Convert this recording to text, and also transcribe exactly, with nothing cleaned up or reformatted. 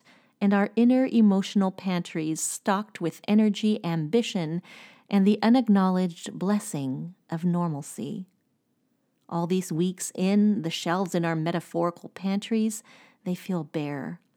and our inner emotional pantries stocked with energy, ambition, and the unacknowledged blessing of normalcy. All these weeks in, the shelves in our metaphorical pantries, they feel bare,